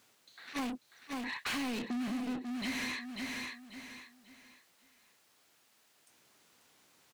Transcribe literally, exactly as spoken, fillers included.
はい、はい、はい。